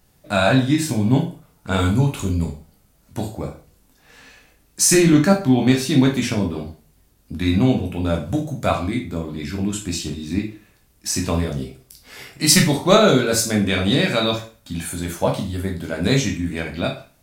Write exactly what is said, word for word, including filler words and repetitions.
a allié son nom à un autre nom. Pourquoi? C'est le cas pour Mercier-Moët-et-Chandon, des noms dont on a beaucoup parlé dans les journaux spécialisés ces temps derniers. Et c'est pourquoi, euh, la semaine dernière, alors qu'il faisait froid, qu'il y avait de la neige et du verglas,